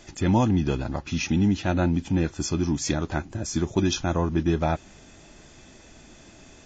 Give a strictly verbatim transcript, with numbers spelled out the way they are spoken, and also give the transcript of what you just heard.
احتمال میدادن و پیش بینی میکردن میتونه اقتصاد روسیه رو تحت تاثیر خودش قرار بده و